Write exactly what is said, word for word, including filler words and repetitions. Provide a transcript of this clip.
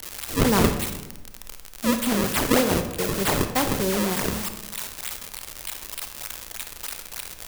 Now, you can feel like this is better now.